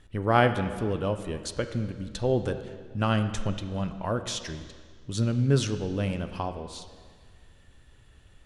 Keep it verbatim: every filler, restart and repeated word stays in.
He arrived in Philadelphia expecting to be told that nine twenty-one Ark Street was in a miserable lane of hovels.